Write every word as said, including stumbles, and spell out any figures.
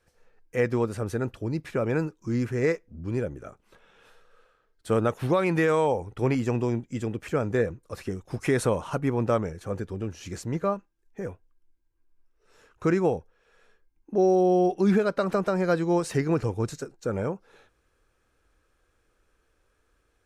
에드워드 삼 세는 돈이 필요하면 의회의 문이랍니다. 저 나 국왕인데요. 돈이 이 정도 이 정도 필요한데 어떻게 국회에서 합의 본 다음에 저한테 돈 좀 주시겠습니까? 해요. 그리고 뭐 의회가 땅땅땅 해가지고 세금을 더 거쳤잖아요.